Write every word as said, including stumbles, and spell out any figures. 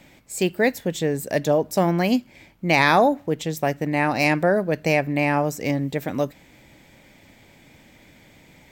Secrets, which is adults only. Now, which is like the Now Amber, but they have nows in different locations.